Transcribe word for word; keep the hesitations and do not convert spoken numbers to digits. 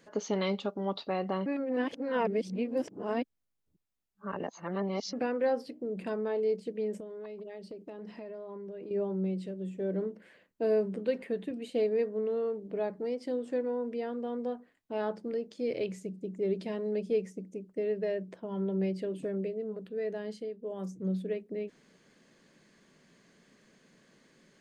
Da seni en çok motive eden hala hemen yaş. Ben birazcık mükemmeliyetçi bir insanım ve gerçekten her alanda iyi olmaya çalışıyorum. Ee, bu da kötü bir şey ve bunu bırakmaya çalışıyorum ama bir yandan da hayatımdaki eksiklikleri, kendimdeki eksiklikleri de tamamlamaya çalışıyorum. Beni motive eden şey bu aslında. Sürekli